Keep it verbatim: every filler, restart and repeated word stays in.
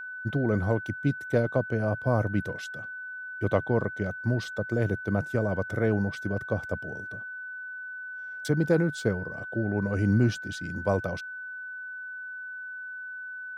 Tuulen halki pitkää kapeaa paarvitosta, jota korkeat mustat lehdettömät jalavat reunustivat kahta puolta. Se, mitä nyt seuraa, kuuluu noihin mystisiin valtaus